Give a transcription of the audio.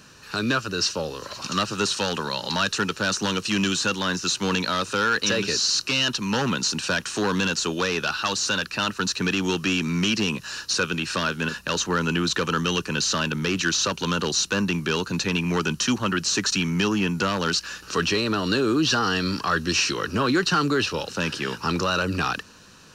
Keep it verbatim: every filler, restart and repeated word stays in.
Enough of this folderol. Enough of this folderol. My turn to pass along a few news headlines this morning, Arthur. Take it. In scant moments, in fact, four minutes away, the House-Senate Conference Committee will be meeting seventy-five minutes. Elsewhere in the news, Governor Milliken has signed a major supplemental spending bill containing more than two hundred sixty million dollars. For J M L News, I'm Art Beshore. No, you're Tom Gerswold. Thank you. I'm glad I'm not.